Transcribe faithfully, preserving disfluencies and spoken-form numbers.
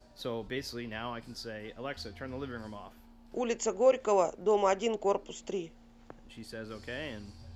So basically now I can say, Alexa, turn the living room off. Улица Горького, дом один, корпус три. She says okay, and